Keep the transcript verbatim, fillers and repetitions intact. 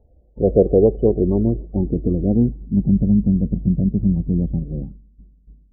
Los ortodoxos romanos, aunque tolerados, no contaban con representantes en aquella asamblea.